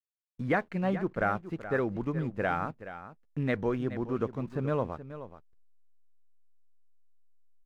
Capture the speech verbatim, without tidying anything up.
Jak najdu práci, kterou budu mít rád, nebo ji budu dokonce milovat?